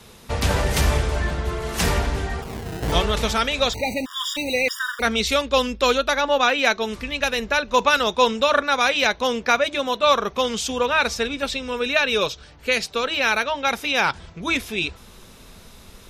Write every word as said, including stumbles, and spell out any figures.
Con nuestros amigos que hacen posible esta transmisión, con Toyota Gamo Bahía, con Clínica Dental Copano, con Dorna Bahía, con Cabello Motor, con Surogar, Servicios Inmobiliarios, Gestoría Aragón García, Wifi,